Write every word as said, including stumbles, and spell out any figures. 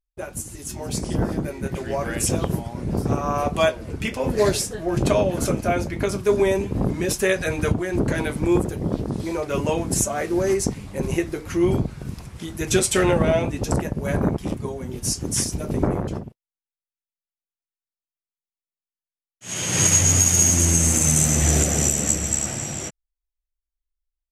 That's it's more scary than the, the water itself. Uh, but people were were told sometimes because of the wind, missed it, and the wind kind of moved, the, you know, the load sideways and hit the crew. They just turn around, they just get wet and keep going. It's it's nothing major.